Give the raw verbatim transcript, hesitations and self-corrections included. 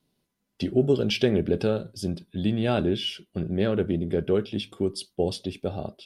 Die oberen Stängelblätter sind linealisch und mehr oder weniger deutlich kurz borstig behaart.